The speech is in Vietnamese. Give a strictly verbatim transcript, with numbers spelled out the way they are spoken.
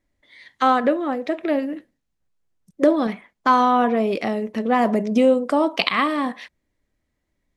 Ờ đúng rồi, rất là đúng rồi, to rồi. ờ, Thật ra là Bình Dương có cả